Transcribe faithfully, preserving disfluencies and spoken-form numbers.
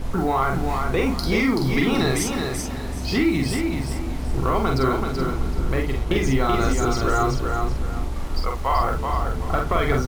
One, one. Thank you, Thank you Venus. Venus. Jeez. Jeez. Romans are, Romans are making it easy on us this round. So far. So far. I'd probably gonna